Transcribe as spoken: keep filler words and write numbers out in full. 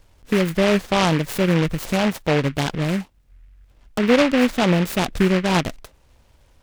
He is very fond of sitting with his hands folded that way. A little way from him sat Peter Rabbit.